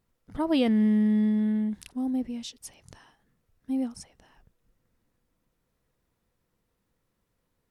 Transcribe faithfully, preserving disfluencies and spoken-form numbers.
Probably in, well, maybe I should save that. Maybe I'll save that.